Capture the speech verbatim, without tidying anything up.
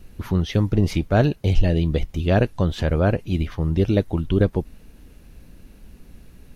Su función principal es la de investigar, conservar y difundir la cultura popular.